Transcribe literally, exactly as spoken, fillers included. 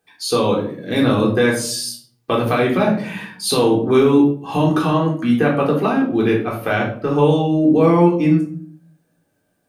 So, you know, that's butterfly effect. So, will Hong Kong be that butterfly? Would it affect the whole world in